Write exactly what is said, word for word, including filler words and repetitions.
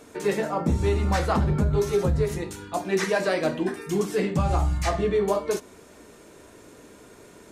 अभी मेरी मजाक हरकतों की वजह से अपने लिया जाएगा तू दूर से ही भागा, अभी भी वक्त